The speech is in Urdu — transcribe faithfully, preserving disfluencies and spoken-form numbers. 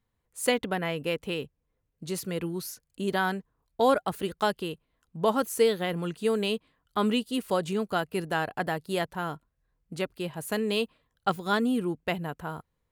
سیٹ بنائے گئے تھے جس میں روس، ایران اور افریقہ کے بہت سے غیر ملکیوں نے امریکی فوجیوں کا کردار ادا کیا تھا جبکہ حسن نے افغانی روپ پہنا تھا ۔